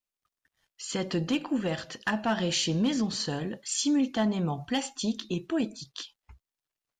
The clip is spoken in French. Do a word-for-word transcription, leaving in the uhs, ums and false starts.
Cette découverte apparaît chez Maisonseul simultanément plastique et poétique.